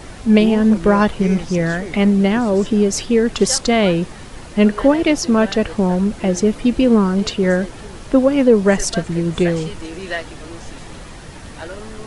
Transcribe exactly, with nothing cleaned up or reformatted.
Man brought him here, and now he is here to stay, and quite as much at home as if he belonged here, the way the rest of you do.